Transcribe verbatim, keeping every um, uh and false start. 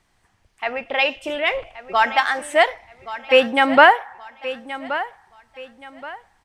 Have it right, children? Got the answer? Page number, page number, page number.